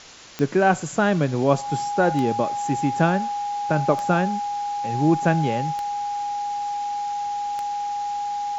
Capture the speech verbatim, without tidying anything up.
The class assignment was to study about C C Tan, Tan Tock San, and Wu Zhanyan.